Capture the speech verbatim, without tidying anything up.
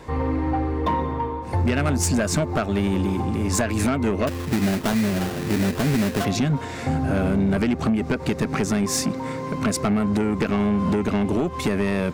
Bien avant l'utilisation par les, les, les arrivants d'Europe, des montagnes, des montagnes, des Montérégiennes, euh, on avait les premiers peuples qui étaient présents ici. Principalement deux grands, deux grands groupes. Il y avait